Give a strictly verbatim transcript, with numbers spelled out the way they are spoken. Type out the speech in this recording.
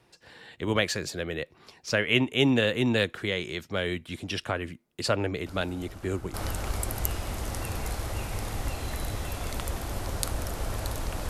It will make sense in a minute. So in, in the in the creative mode, you can just kind of, it's unlimited money and you can build what you